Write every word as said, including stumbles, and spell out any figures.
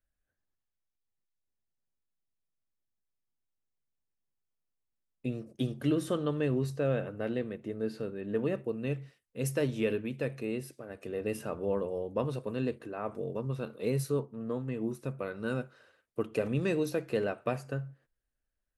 In- incluso no me gusta andarle metiendo eso de, le voy a poner esta hierbita que es para que le dé sabor, o vamos a ponerle clavo, o vamos a... Eso no me gusta para nada, porque a mí me gusta que la pasta